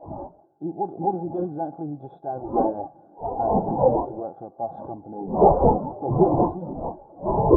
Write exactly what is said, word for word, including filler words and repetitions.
He, what, what does he do exactly? He just stands there and pretends to work for a bus company. But what does he...